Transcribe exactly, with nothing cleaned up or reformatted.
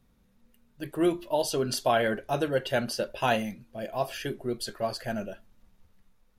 The group also inspired other attempts at pieing by offshoot groups across Canada.